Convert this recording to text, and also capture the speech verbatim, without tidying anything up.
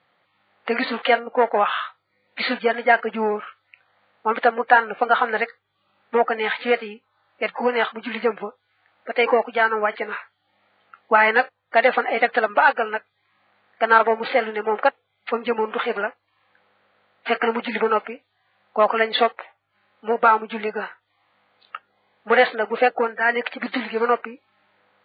te gisul kenn koo ko wax gisul jenn jàkk juur moom itam mu tànn fa nga xam ne rek moo ko neex ci wet yi wet ku ko neex mu julli jëm fa ba tey kooku jaanam wàcc na waaye nag ka defoon ay tegtalam ba àggal nag gannaaw ba mu seetlu ne moom kat fa mu jëmoon du xibla fekk na mu julli ba noppi kooku lañ sopp mu baa mu julli ga mu des nag bu fekkoon daa nekk ci biir julli gi ba noppi